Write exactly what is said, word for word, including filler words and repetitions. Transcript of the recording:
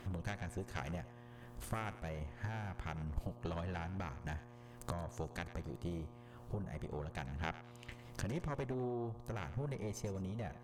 มูลค่าการซื้อขายเนี่ยฟาดไป ห้าพันหกร้อย ล้านบาทนะก็โฟกัสไปอยู่ที่หุ้น ไอ พี โอ แล้วกันนะครับคราวนี้พอไปดูตลาดหุ้นในเอเชียวันนี้เนี่ย